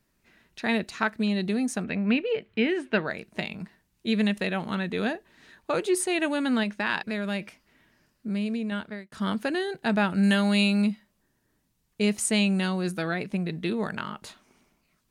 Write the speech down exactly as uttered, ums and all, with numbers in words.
trying to talk me into doing something. Maybe it is the right thing, even if they don't want to do it. What would you say to women like that? They're like maybe not very confident about knowing if saying no is the right thing to do or not.